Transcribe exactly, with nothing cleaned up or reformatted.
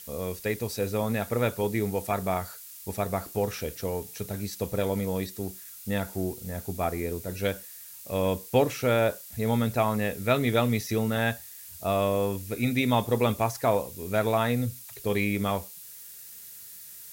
v tejto sezóne a prvé pódium vo farbách, vo farbách Porsche, čo, čo takisto prelomilo istú nejakú, nejakú bariéru. Takže uh, Porsche je momentálne veľmi, veľmi silné. Uh, v Indii mal problém Pascal Wehrlein, ktorý mal